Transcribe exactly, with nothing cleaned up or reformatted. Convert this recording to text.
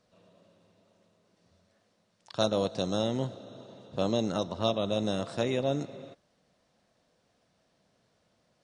قال وتمامه: فمن أظهر لنا خيرا